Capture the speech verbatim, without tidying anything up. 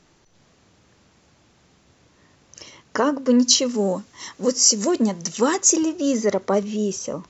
как бы ничего вот сегодня два телевизора повесил